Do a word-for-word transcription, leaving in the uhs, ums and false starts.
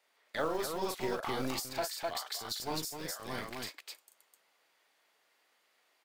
Arrows will appear on these text boxes once they are linked.